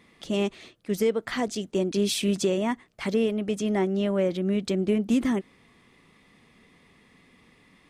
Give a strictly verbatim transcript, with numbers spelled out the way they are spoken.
ken gyuzeba khajik tenji shuje ya thare ni bijina nyewe remu demdun di thang